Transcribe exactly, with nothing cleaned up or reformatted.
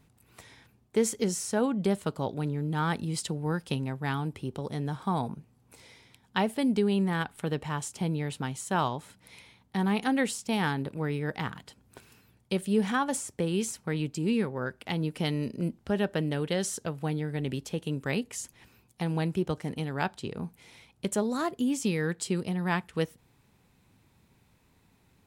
This is so difficult when you're not used to working around people in the home. I've been doing that for the past ten years myself, and I understand where you're at. If you have a space where you do your work and you can put up a notice of when you're going to be taking breaks and when people can interrupt you, it's a lot easier to interact with